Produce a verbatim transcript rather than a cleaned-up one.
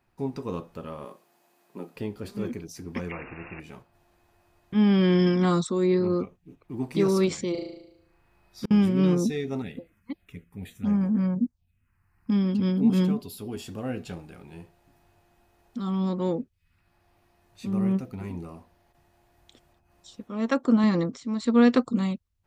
このとかだったら、なんか喧嘩しただけですぐバイバイってできるじゃん。うん、まあそういうなんか動きやす容く易ない？性。そう、柔軟うんうん。性がない。結婚してうない方が。んうん。うんう結婚しちゃうん。とすごい縛られちゃうんだよね。なるほど。うん。縛られたくないんだ。縛られたくないよね。私も縛られたくない